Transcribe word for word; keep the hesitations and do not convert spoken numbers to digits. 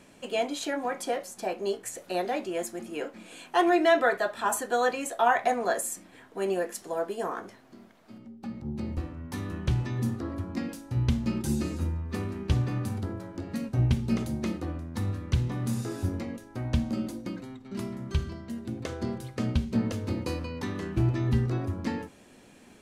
Again, to share more tips, techniques, and ideas with you. And remember, the possibilities are endless when you explore beyond.